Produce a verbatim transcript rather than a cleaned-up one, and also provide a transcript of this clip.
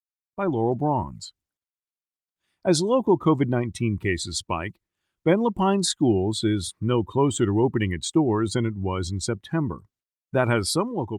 by Laurel Bronze. As local COVID nineteen cases spike, Ben Lapine Schools is no closer to opening its doors than it was in September. That has some local